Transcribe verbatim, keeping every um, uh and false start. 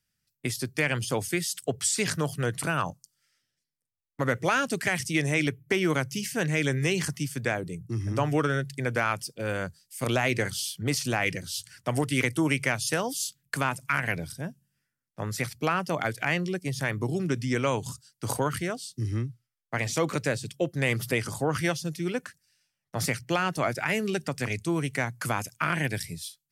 is de term sofist op zich nog neutraal. Maar bij Plato krijgt hij een hele pejoratieve, een hele negatieve duiding. Mm-hmm. En dan worden het inderdaad uh, verleiders, misleiders. Dan wordt die retorica zelfs kwaadaardig. Hè? Dan zegt Plato uiteindelijk in zijn beroemde dialoog de Gorgias, mm-hmm. waarin Socrates het opneemt tegen Gorgias natuurlijk. Dan zegt Plato uiteindelijk dat de retorica kwaadaardig is.